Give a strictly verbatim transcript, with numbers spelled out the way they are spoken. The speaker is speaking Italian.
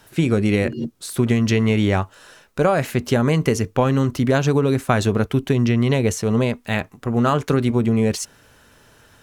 figo dire studio ingegneria, però effettivamente se poi non ti piace quello che fai, soprattutto ingegneria, che secondo me è proprio un altro tipo di università,